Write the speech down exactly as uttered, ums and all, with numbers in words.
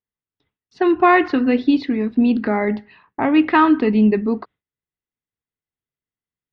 Some parts of the history of Midgard are recounted in the Book